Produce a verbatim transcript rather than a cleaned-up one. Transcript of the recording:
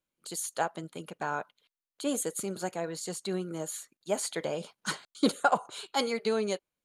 just stop and think about, geez, it seems like I was just doing this yesterday, you know, and you're doing it